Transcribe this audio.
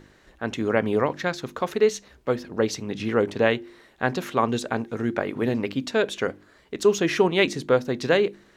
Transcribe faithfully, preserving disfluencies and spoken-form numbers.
and to Remy Rochas of Cofidis, both racing the Giro today, and to Flanders and Roubaix winner Niki Terpstra. It's also Sean Yates' birthday today,